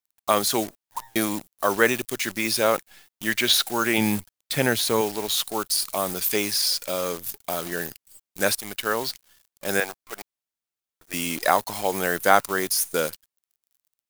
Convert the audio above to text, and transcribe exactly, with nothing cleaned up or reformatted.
Um, so when you are ready to put your bees out, you're just squirting ten or so little squirts on the face of uh, your nesting materials, and then putting the alcohol in there evaporates, the